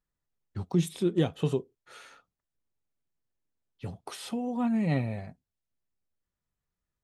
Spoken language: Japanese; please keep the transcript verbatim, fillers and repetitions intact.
浴室、いや、そうそう。浴槽がね、